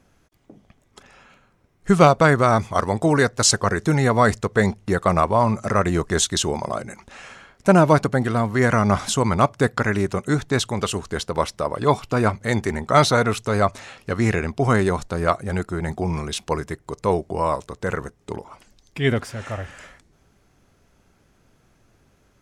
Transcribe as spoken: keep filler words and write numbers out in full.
Hyvää päivää, arvon kuulijat, tässä Kari Tyni ja Vaihtopenkki ja kanava on Radio Keski-Suomalainen. Tänään Vaihtopenkillä on vieraana Suomen Apteekkariliiton yhteiskuntasuhteesta vastaava johtaja, entinen kansanedustaja ja vihreiden puheenjohtaja ja nykyinen kunnallispoliitikko Touko Aalto. Tervetuloa. Kiitoksia, Kari.